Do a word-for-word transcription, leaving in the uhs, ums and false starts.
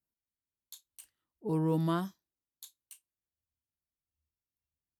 oroma